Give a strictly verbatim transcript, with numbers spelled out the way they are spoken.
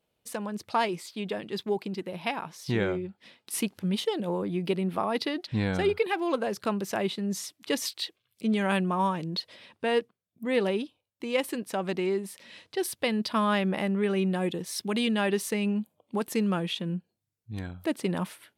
someone's place, you don't just walk into their house. Yeah. You seek permission or you get invited. Yeah. So you can have all of those conversations just in your own mind. But really, the essence of it is just spend time and really notice. What are you noticing? What's in motion? Yeah. That's enough.